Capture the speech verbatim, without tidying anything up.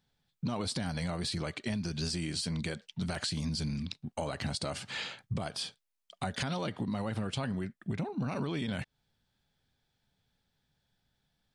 notwithstanding, obviously, like end the disease and get the vaccines and all that kind of stuff. But I kind of like my wife and I were talking, we, we don't, we're not really in a